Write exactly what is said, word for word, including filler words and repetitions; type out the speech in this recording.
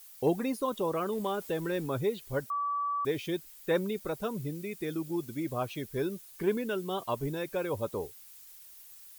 ઓગણીસસો ચોરાણુંમાં તેમણે મહેશ ભટ્ટ નિર્દેશિત તેમની પ્રથમ હિન્દી તેલુગુ દ્વિભાષી ફિલ્મ ક્રિમિનલમાં અભિનય કર્યો હતો.